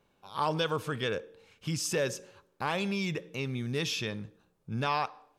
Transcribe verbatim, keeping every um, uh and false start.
I'll never forget it. He says, I need ammunition, not